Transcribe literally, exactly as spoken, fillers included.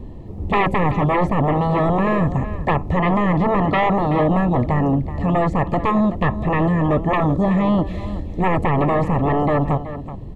รายจ่ายของบริษัทมันมีเยอะมากอะกับพนักงานที่มันก็มีเยอะมากเหมือนกันทางบริษัทก็ต้องปรับพนักงานลดลงเพื่อให้รายจ่ายในบริษัทมันเดินต่อ